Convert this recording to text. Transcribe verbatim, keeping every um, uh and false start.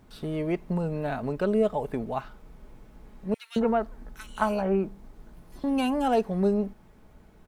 ชีวิตมึงอ่ะมึงก็เลือกเอาสิวะมึงจะมาอะไรแง้งอะไรของมึง